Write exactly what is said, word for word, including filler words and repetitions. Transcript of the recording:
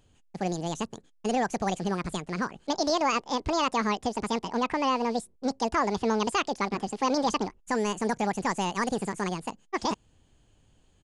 då får du mindre ersättning. Men det beror också på liksom hur många patienter man har. Men är det då att, eh, ponera att jag har tusen patienter. Om jag kommer över någon viss nyckeltal med för många besök utfall på tusen, får jag mindre ersättning då? Som, som doktor och vårdcentral så ja, det finns sådana gränser. Okej. Okay.